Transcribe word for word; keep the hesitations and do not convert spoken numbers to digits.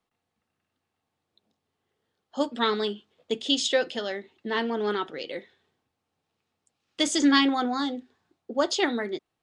Hope Bromley, the keystroke killer, nine one one operator. This is nine one one. What's your emergency?